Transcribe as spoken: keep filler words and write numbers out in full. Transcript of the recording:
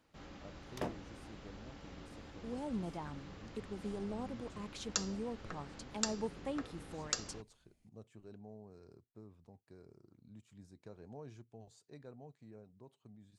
Well, madame, it will be a laudable action on your part, and I will thank you for it. D'autres, naturellement, euh, peuvent donc euh, l'utiliser carrément. Et je pense également qu'il y a d'autres mus